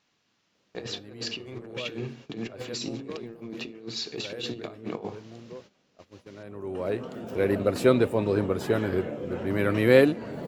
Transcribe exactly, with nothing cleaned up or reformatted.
Yes, es que me imagine the drivers in the raw materials, especially iron ore. A funcionar en Uruguay, traer inversión de fondos de inversiones de, de primer nivel.